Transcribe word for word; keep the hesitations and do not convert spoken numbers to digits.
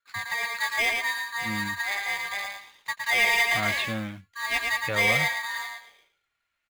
हुँ। अच्छा, क्या हुआ?